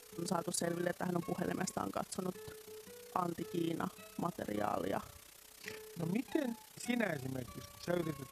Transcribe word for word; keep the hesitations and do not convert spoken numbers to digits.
on saatu selville, että hän on puhelimestaan katsonut anti-Kiina-materiaalia. No miten sinä esimerkiksi, kun sä yrität